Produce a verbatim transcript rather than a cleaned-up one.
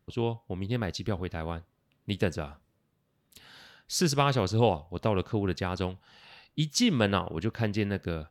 我说我明天买机票回台湾，你等着啊。四十八小时后啊，我到了客户的家中，一进门啊，我就看见那个